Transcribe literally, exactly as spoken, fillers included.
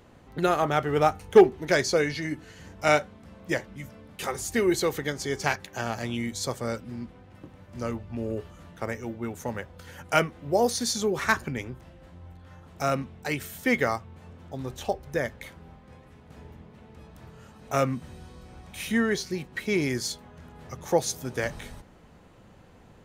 No, I'm happy with that. Cool. Okay, so as you, uh, yeah, you kind of steel yourself against the attack, uh, and you suffer n no more kind of ill will from it. Um, whilst this is all happening, um, a figure on the top deck um, curiously peers across the deck